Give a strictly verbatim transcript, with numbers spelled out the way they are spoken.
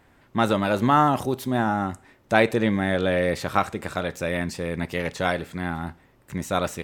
מה זה אומר? אז מה חוץ מהטייטלים האלה שכחתי ככה לציין שנכיר את שי לפני הכניסה לשיחה?